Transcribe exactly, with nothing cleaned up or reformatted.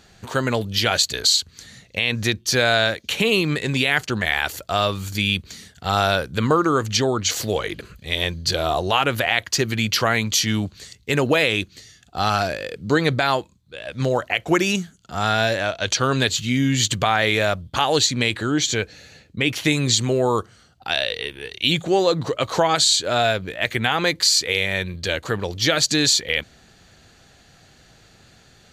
criminal justice. And it uh, came in the aftermath of the uh, the murder of George Floyd, and uh, a lot of activity trying to, in a way, uh, bring about more equity, uh, a term that's used by uh, policymakers to make things more uh, equal ag- across uh, economics and uh, criminal justice and